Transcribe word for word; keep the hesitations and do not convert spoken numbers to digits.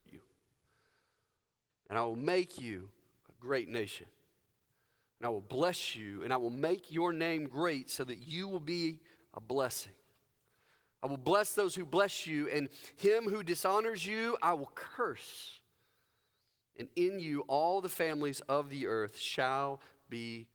you, and I will make you a great nation. And I will bless you, and I will make your name great so that you will be a blessing. I will bless those who bless you, and him who dishonors you, I will curse. And in you all the families of the earth shall be